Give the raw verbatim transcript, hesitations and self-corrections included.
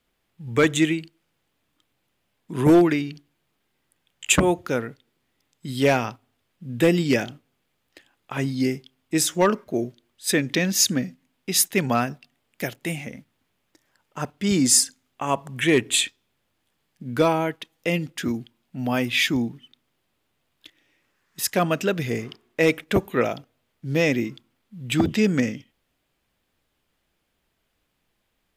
बजरी, रोड़ी, छोकर या दलिया। आइए इस वर्ड को सेंटेंस में इस्तेमाल करते हैं। A piece of grit got into my shoes। इसका मतलब है एक टुकड़ा मेरे जूते में